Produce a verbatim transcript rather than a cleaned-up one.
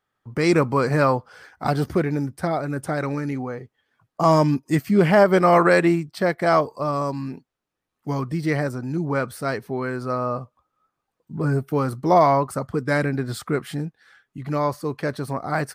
beta, but hell, I just put it in the top in the title anyway. Um, if you haven't already, check out um, well, D J has a new website for his uh for his blogs. I put that in the description. You can also catch us on iTunes